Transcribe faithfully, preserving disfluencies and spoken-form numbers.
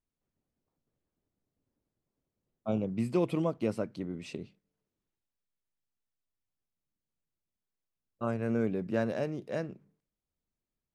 Aynen. Bizde oturmak yasak gibi bir şey. Aynen öyle. Yani en en